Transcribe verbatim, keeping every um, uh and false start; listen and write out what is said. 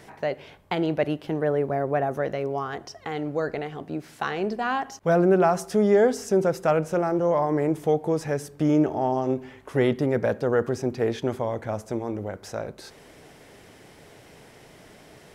that anybody can really wear whatever they want, and we're going to help you find that. Well, in the last two years since I've started Zalando, our main focus has been on creating a better representation of our customer on the website.